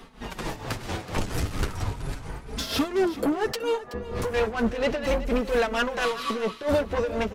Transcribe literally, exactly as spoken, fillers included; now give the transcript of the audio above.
¿Solo un cuatro? Con el guantelete del infinito en la mano, para los que tiene todo el poder necesario.